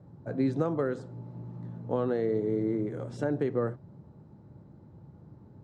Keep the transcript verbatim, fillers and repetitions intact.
these numbers on a sandpaper